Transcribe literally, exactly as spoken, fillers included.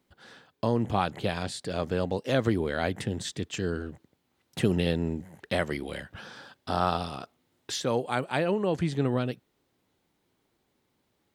own podcast, uh, available everywhere, iTunes, Stitcher, TuneIn, everywhere. Uh, so I, I don't know if he's going to run it